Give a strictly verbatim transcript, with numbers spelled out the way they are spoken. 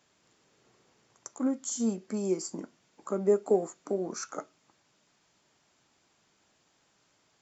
включи песню кобяков пушка